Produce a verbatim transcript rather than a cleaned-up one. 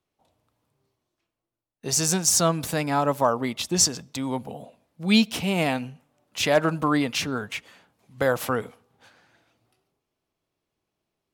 This isn't something out of our reach. This is doable. We can, Chadron Berean Church, bear fruit.